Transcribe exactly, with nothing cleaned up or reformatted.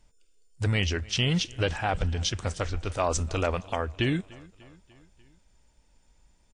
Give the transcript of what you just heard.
The major change that happened in Ship Constructor two thousand eleven R two